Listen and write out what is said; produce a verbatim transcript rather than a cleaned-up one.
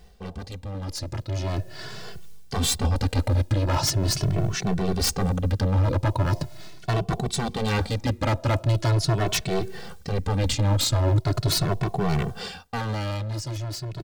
po té půlnoci, protože to z toho tak jako vyplývá, si myslím, že už nebyli ve stavu, kdyby to mohli opakovat. Ale pokud jsou to nějaký ty pratrapný tancovačky, které povětšinou jsou, tak to se opakuje. Ale nezažil jsem to